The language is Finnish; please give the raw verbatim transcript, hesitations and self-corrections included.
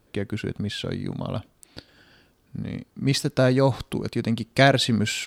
ja kysyy, että missä on Jumala. Niin mistä tämä johtuu, että jotenkin kärsimys